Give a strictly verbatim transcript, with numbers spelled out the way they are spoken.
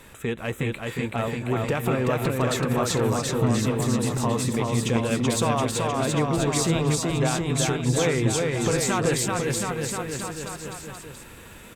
Fit, I think, I think, uh, I think would definitely like to flex her muscles in the policy-making agenda. We saw, uh, you know, we're seeing that in certain ways, but it's not. It's not. It's not.